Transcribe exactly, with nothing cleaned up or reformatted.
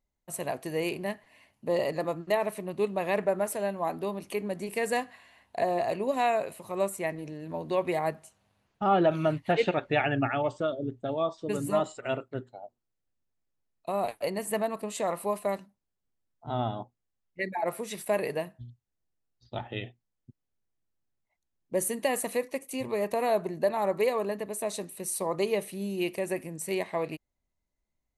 مثلا او تضايقنا، ب... لما بنعرف ان دول مغاربة مثلا وعندهم الكلمة دي كذا، آه، قالوها، فخلاص يعني الموضوع بيعدي. اه لما انتشرت يعني مع وسائل التواصل بالظبط. الناس عرفتها. اه، الناس زمان ما كانوش يعرفوها فعلا، اه يعني ما يعرفوش الفرق ده. صحيح. بس انت سافرت كتير يا ترى بلدان عربية، ولا انت بس عشان في السعودية في كذا جنسية حواليك؟